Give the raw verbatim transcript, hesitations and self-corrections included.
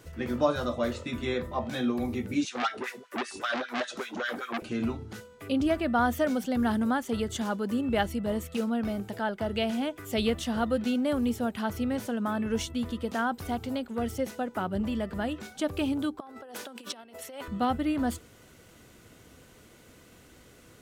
लेकिन बहुत ज्यादा ख्वाहिश थी कि अपने लोगों के बीच में आके इस फाइनल मैच को एंजॉय करूं, खेलूं। इंडिया के बासर मुस्लिम रहनुमा सैयद शहाबुद्दीन बयासी बरस की उम्र में इंतकाल कर गए हैं। सैयद शहाबुद्दीन ने उन्नीस सौ अठासी में सलमान रुश्दी की किताब सैटेनिक वर्सेस पर पाबंदी लगवाई, जबकि हिंदू कौम परस्तों की जानिब से बाबरी मस्जिद